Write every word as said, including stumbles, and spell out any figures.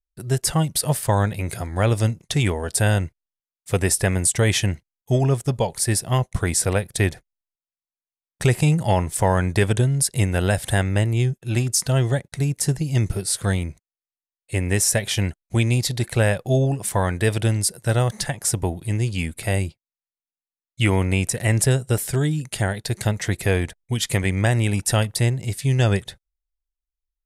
the types of foreign income relevant to your return. For this demonstration, all of the boxes are pre-selected. Clicking on Foreign Dividends in the left-hand menu leads directly to the input screen. In this section, we need to declare all foreign dividends that are taxable in the U K. You'll need to enter the three-character country code, which can be manually typed in if you know it.